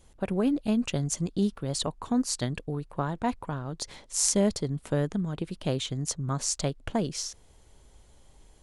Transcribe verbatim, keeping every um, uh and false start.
But when entrance and egress are constant or required by crowds, certain further modifications must take place.